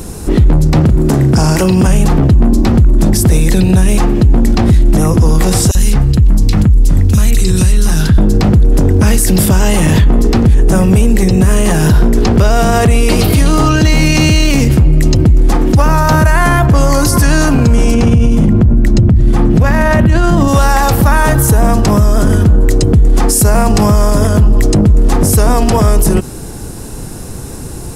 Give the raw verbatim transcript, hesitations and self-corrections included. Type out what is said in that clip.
Out of mind, stay the night, no oversight. Might be Layla, ice and fire, I'm in denial. But if you leave, what happens to me? Where do I find someone, someone, someone to